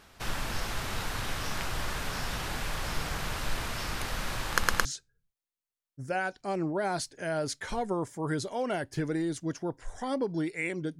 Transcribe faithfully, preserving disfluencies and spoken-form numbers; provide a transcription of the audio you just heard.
that unrest as cover for his own activities, which were probably aimed at